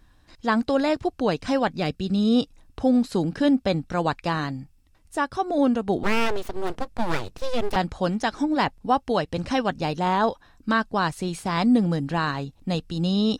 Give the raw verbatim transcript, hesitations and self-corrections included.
หลังตัวเลขผู้ป่วยไข้หวัดใหญ่ปีนี้พุ่งสูงขึ้นเป็นประวัติการจากข้อมูลระบุว่ามีจำนวนผู้ป่วยที่ยืนยันผลจากห้องแลบว่าป่วยเป็นไข้หวัดใหญ่แล้วมากกว่า สี่แสนหนึ่งหมื่น รายในปีนี้